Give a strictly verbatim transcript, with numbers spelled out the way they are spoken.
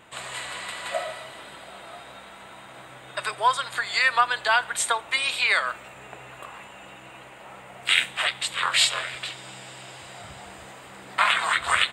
If it wasn't for you, Mum and Dad would still be here. He picked their side. I regret